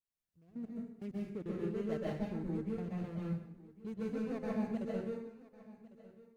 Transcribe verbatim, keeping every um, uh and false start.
ainsi que le délai d'aversion du trente-et-un. Les délais pour